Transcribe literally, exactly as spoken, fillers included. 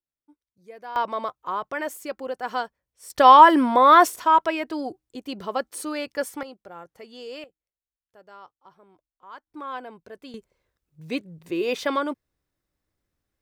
यदा मम आपणस्य पुरतः स्टाल् मा स्थापयतु इति भवत्सु एकस्मै प्रार्थये तदा अहम् आत्मानं प्रति विद्वेषम् अनुभवामि।